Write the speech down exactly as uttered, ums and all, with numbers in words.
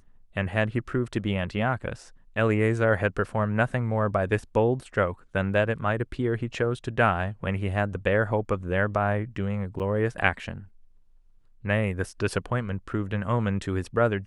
and had he proved to be Antiochus, Eleazar had performed nothing more by this bold stroke than that it might appear he chose to die when he had the bare hope of thereby doing a glorious action. Nay, this disappointment proved an omen to his brother